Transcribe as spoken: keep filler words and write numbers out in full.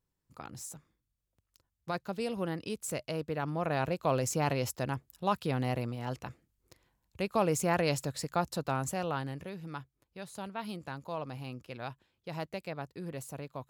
kanssa. Vaikka Vilhunen itse ei pidä Morea rikollisjärjestönä, laki on eri mieltä. Rikollisjärjestöksi katsotaan sellainen ryhmä, jossa on vähintään kolme henkilöä ja he tekevät yhdessä riko-